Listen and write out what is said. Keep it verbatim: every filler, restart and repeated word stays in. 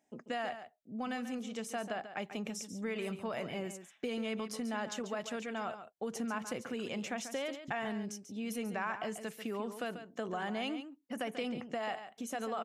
that one of the things you just said that I think is really important is being able to nurture where children are automatically interested and using that as the fuel for the learning. Because I think that you said a lot